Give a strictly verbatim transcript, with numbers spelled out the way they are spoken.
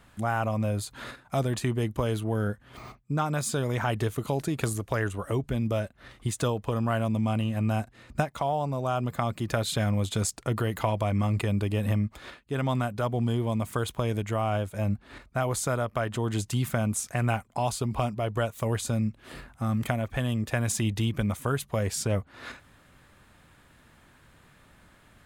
lat on those other two big plays were not necessarily high difficulty because the players were open, but he still put them right on the money. And that, that call on the Ladd McConkey touchdown was just a great call by Monken to get him get him on that double move on the first play of the drive. And that was set up by Georgia's defense and that awesome punt by Brett Thorson, um, kind of pinning Tennessee deep in the first place. So